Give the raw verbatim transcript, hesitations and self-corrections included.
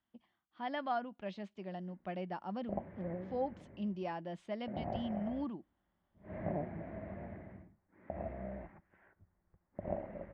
ಹಲವಾರು ಪ್ರಶಸ್ತಿಗಳನ್ನು ಪಡೆದ ಅವರು ಫೋರ್ಬ್ಸ್ ಇಂಡಿಯಾದ ಸೆಲೆಬ್ರಿಟಿ ನೂರು